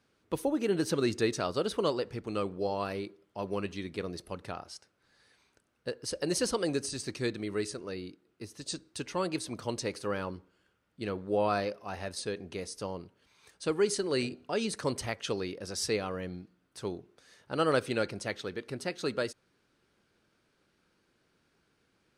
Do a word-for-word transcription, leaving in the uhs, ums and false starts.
Before we get into some of these details, I just want to let people know why I wanted you to get on this podcast. And this is something that's just occurred to me recently, is to, to try and give some context around, you know, why I have certain guests on. So recently, I use Contactually as a C R M tool. And I don't know if you know Contactually, but Contactually basically